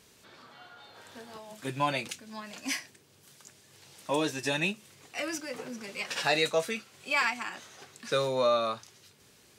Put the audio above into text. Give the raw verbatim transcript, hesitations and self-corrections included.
Hello. Good morning. Good morning. How was the journey? It was good. It was good. Yeah. Had your coffee? Yeah, I had. So, uh,